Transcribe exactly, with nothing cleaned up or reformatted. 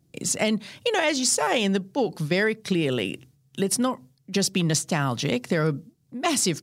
And, you know, as you say in the book very clearly, let's not just be nostalgic. There are massive